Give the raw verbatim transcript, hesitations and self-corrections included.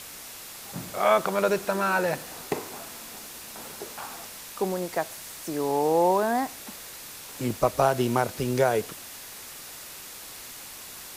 Oh, come l'ho detta male. Comunicazione. Il papà di Martin Guy.